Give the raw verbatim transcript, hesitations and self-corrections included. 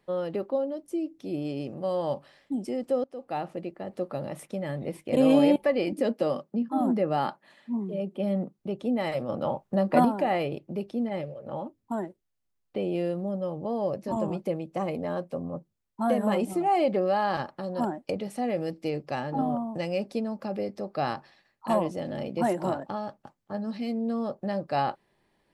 旅行の地域もはい。中東とかアフリカとかが好きなんですけど、やっえー、ぱりちょっと日本はい。ではうん。経験できないもの、なんか理はい。解できないものっはい。ていうものをちょっと見はてみたいなと思っい。はい。て、まあ、はい。イスはい。ラエルはあのはい。エルサレムっていうかああのあ。嘆きの壁とかあるはじゃないあ。はい。ですか。はい。あ、あの辺のなんか